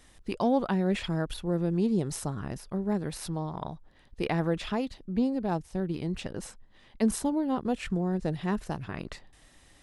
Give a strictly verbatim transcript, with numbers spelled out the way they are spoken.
The old Irish harps were of a medium size, or rather small, the average height being about thirty inches, and some were not much more than half that height.